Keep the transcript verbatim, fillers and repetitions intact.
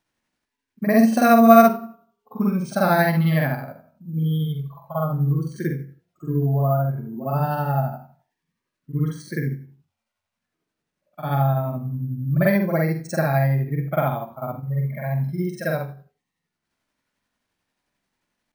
ไม่ทราบว่าคุณทรายเนี่ยมีความรู้สึกกลัวหรือว่ารู้สึกอ่าไม่ไว้ใจหรือเปล่าครับในการที่จะ